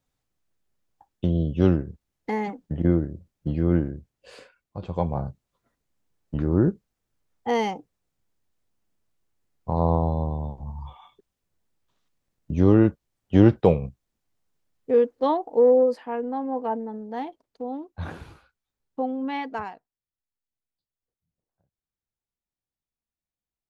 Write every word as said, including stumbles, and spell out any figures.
이율, 응, 률, 율. 아, 잠깐만. 율? 응. 아, 율, 율동. 율동? 오, 잘 넘어갔는데? 동? 동메달.